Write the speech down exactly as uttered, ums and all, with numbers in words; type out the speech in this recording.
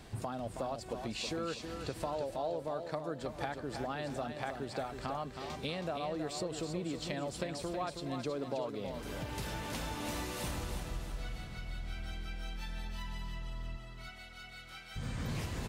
Final thoughts, but be sure to follow all of our coverage of Packers Lions on Packers dot com and on all your social media channels. Thanks for watching. Enjoy the ball game.